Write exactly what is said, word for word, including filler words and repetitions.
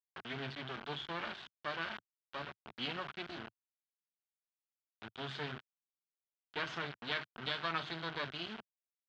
yo necesito dos horas para estar bien objetivo. Entonces, ya, ya, ya conociéndote a ti,